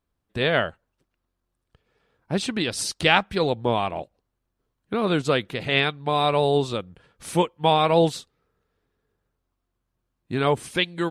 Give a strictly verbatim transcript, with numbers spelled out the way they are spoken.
There. I should be a scapula model. You know, there's like hand models and foot models. You know, finger